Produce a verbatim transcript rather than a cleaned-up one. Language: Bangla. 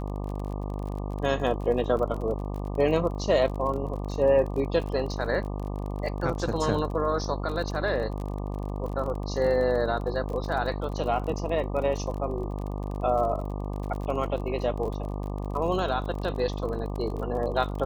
হ্যাঁ হ্যাঁ ট্রেনে যাওয়াটা হবে। ট্রেনে হচ্ছে এখন হচ্ছে দুইটা ট্রেন ছাড়ে। একটা হচ্ছে আচ্ছা তোমার আচ্ছা। মনে করো সকালে ছাড়ে, ওটা হচ্ছে রাতে যা পৌঁছায়। আরেকটা হচ্ছে রাতে ছাড়ে একবারে সকাল আহ আটটা নয়টার দিকে যা পৌঁছায়। আমার মনে হয় রাতেরটা বেস্ট হবে নাকি, মানে রাতটা